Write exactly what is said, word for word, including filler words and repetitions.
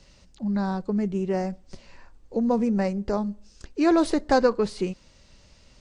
una, come dire, un movimento. Io l'ho settato così.